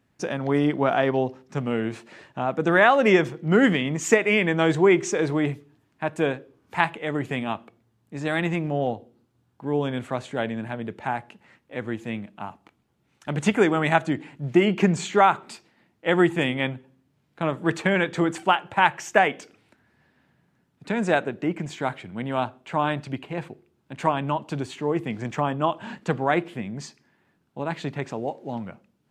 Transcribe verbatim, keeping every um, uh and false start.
and we were able to move. Uh, but the reality of moving set in in those weeks as we had to pack everything up. Is there anything more grueling and frustrating than having to pack everything up? And particularly when we have to deconstruct everything and kind of return it to its flat pack state. It turns out that deconstruction, when you are trying to be careful and trying not to destroy things and trying not to break things, well, it actually takes a lot longer